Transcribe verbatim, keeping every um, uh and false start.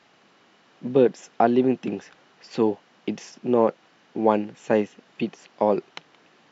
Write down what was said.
Birds are living things, so it's not one size fits all.